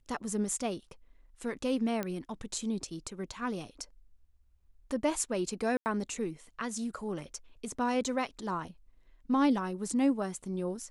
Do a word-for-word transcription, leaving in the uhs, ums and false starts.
That was a mistake, for it gave Mary an opportunity to retaliate. The best way to go around the truth, as you call it, is by a direct lie. My lie was no worse than yours.